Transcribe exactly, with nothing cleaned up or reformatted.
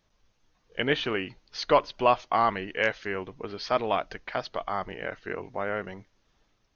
Initially, Scotts Bluff Army Airfield was a satellite to Casper Army Airfield, Wyoming.